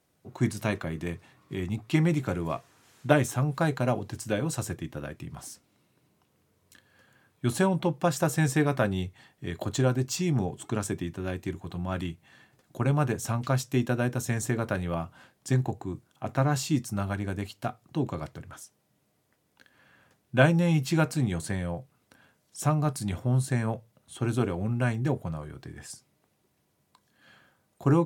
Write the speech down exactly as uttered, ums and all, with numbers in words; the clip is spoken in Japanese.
クイズ大会で、えー、日経メディカルはだいさんかいからお手伝いをさせていただいています。予選を突破した先生方に、えー、こちらでチームを作らせていただいていることもあり、これまで参加していただいた先生方には全国新しいつながりができたと伺っております。来年いちがつに予選を、さんがつに本選をそれぞれオンラインで行う予定です。これを